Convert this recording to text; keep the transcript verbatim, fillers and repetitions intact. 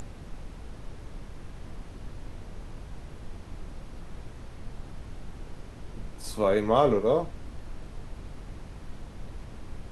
Zweimal, oder?